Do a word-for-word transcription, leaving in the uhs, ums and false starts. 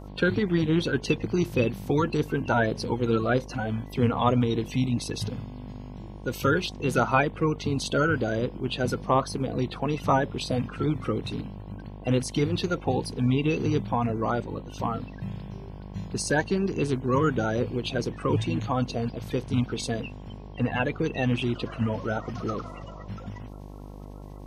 Turkey breeders are typically fed four different diets over their lifetime through an automated feeding system. The first is a high-protein starter diet, which has approximately twenty-five percent crude protein, and it's given to the poults immediately upon arrival at the farm. The second is a grower diet, which has a protein content of fifteen percent and adequate energy to promote rapid growth.